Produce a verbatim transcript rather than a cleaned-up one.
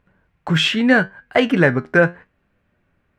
ꯀꯨꯁꯤꯅ ꯑꯩꯒꯤ ꯂꯥꯏꯕꯛꯇ